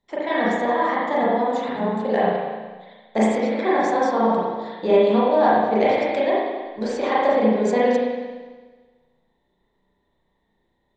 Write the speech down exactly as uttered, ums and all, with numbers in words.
الفكرة نفسها حتى لو هو مش حرام في الأول، بس الفكرة نفسها صعبة. يعني هو في الآخر كده، بصي حتى في المثال